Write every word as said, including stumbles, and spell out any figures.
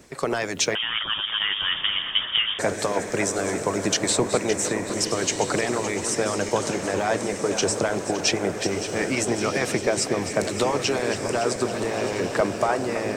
Ako najveća kad to priznaju i politički suparnici, mi smo već pokrenuli sve one potrebne radnje koje će stranku učiniti iznimno efikasnom kad dođe razdoblje kampanje